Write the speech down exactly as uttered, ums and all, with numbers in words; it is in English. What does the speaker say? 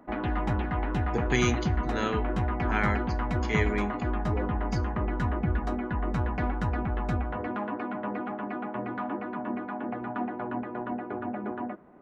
The pink, love, heart, caring, warmth.